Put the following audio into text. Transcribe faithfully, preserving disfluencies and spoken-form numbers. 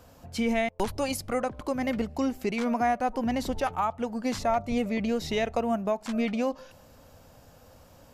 अच्छी है। दोस्तों इस प्रोडक्ट को मैंने बिल्कुल फ्री में मंगाया था, तो मैंने सोचा आप लोगों के साथ ये वीडियो शेयर करूं, अनबॉक्सिंग वीडियो।